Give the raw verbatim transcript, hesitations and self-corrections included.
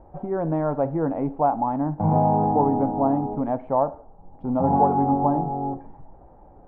here and there as I hear an A flat minor, the chord we've been playing, to an F sharp, which is another chord that we've been playing.